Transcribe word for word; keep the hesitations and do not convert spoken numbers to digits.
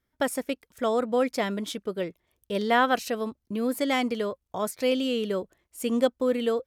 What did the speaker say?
Pacific floorball ചാമ്പ്യൻഷിപ്പുകൾ എല്ലാ വർഷവും ന്യൂസിലാൻഡിലോ ഓസ്ട്രേലിയയിലോ സിംഗപ്പൂരിലോ